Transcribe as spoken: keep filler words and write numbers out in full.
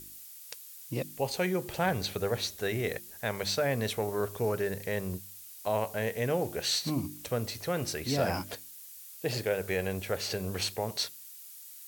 Yep. What are your plans for the rest of the year? And we're saying this while we're recording in uh, in August hmm. twenty twenty. Yeah. So this is going to be an interesting response.